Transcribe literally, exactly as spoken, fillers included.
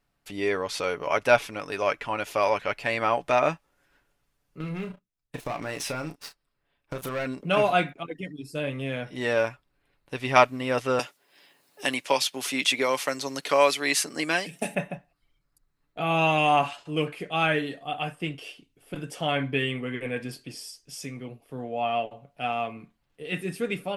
year or so, but I definitely like kind of felt like I came out better. Mm-hmm. If that makes sense. Have there any? No, have, I I get what you're saying. Yeah. Yeah. Have you had any other any possible future girlfriends on the cars recently, mate? Ah, uh, look, I I think for the time being we're gonna just be single for a while. Um, it, it's really fun